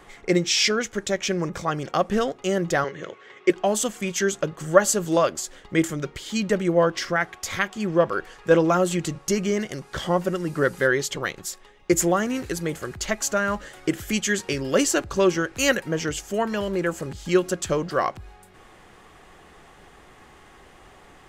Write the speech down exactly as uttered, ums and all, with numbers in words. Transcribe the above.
It ensures protection when climbing uphill and downhill. It also features aggressive lugs made from the P W R Track tacky rubber that allows you to dig in and confidently grip various terrains. Its lining is made from textile, it features a lace-up closure, and it measures four millimeters from heel to toe drop.